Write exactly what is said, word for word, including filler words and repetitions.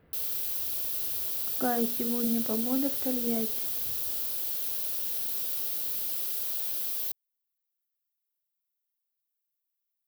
какая сегодня погода в Тольятти?